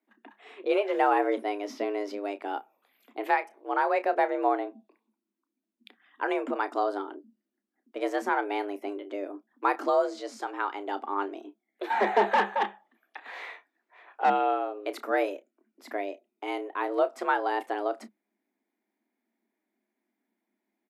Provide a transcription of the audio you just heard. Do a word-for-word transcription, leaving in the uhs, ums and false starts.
You need to know everything as soon as you wake up. In fact, when I wake up every morning, I don't even put my clothes on. Because that's not a manly thing to do. My clothes just somehow end up on me. um, it's great. It's great. And I look to my left and I look to